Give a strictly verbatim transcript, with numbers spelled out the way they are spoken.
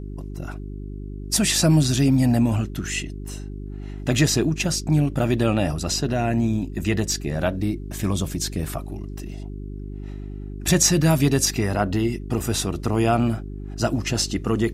života. Což samozřejmě nemohl tušit. Takže se účastnil pravidelného zasedání vědecké rady filozofické fakulty. Předseda vědecké rady, profesor Trojan, za účasti proděkana